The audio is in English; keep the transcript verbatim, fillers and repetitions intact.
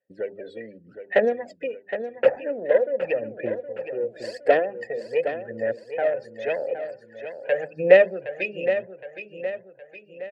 And then I speak, and then I see a lot of young people who have started in their first job and have never been, never been, never been, never